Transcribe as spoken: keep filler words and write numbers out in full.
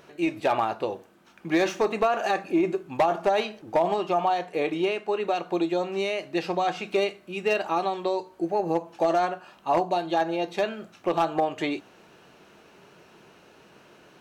ঈদ জামায়াতও। বৃহস্পতিবার এক ঈদ বার্তায় গণজমায়েত এড়িয়ে পরিবার পরিজন নিয়ে দেশবাসীকে ঈদের আনন্দ উপভোগ করার আহ্বান জানিয়েছেন প্রধানমন্ত্রী।